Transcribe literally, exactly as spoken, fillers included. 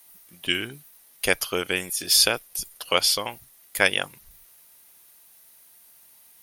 deux quatre-vingt-dix-sept trois cents Cayenne